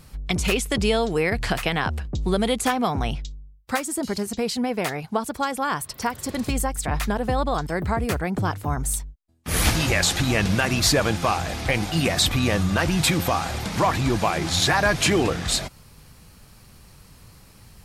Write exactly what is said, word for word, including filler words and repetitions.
and taste the deal we're cooking up. Limited time only. Prices and participation may vary while supplies last. Tax, tip, and fees extra. Not available on third-party ordering platforms. E S P N ninety-seven point five and E S P N ninety-two point five. Brought to you by Zada Jewelers.